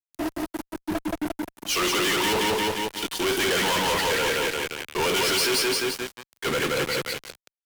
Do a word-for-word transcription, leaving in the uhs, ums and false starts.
Sur le côté court se trouvait également un grand escalier. Au rez-de-chaussée, comme à l'époque,